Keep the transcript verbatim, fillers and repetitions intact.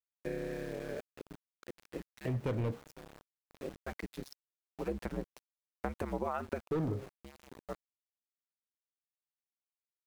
انترنت الباكجز والانترنت، فانت الموضوع عندك كله